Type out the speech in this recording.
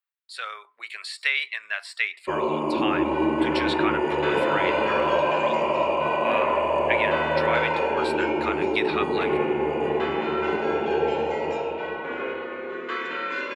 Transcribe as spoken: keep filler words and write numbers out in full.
So we can stay in that state for a long time to just kind of proliferate around the world. Um, again, driving towards that kind of GitHub-like